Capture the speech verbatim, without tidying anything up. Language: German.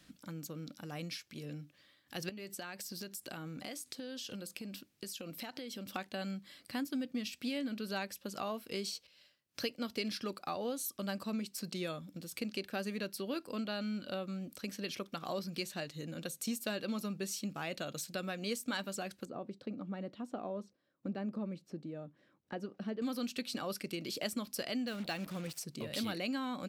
an so ein Alleinspielen. Also wenn du jetzt sagst, du sitzt am Esstisch und das Kind ist schon fertig und fragt dann, kannst du mit mir spielen? Und du sagst, pass auf, ich trinke noch den Schluck aus und dann komme ich zu dir. Und das Kind geht quasi wieder zurück und dann ähm, trinkst du den Schluck nach aus und gehst halt hin. Und das ziehst du halt immer so ein bisschen weiter, dass du dann beim nächsten Mal einfach sagst, pass auf, ich trinke noch meine Tasse aus und dann komme ich zu dir. Also halt immer so ein Stückchen ausgedehnt. Ich esse noch zu Ende und dann komme ich zu dir. Okay. Immer länger und